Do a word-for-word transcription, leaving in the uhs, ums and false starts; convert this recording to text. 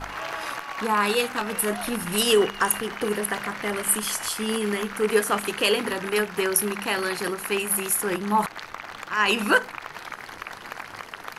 E aí ele tava dizendo que viu as pinturas da Capela Sistina e tudo. E eu só fiquei lembrando, meu Deus, o Michelangelo fez isso aí, morre raiva.